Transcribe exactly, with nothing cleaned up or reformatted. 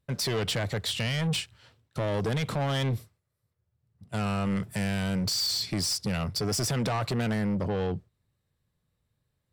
to a check exchange called Anycoin. Um, and he's, you know, so this is him documenting the whole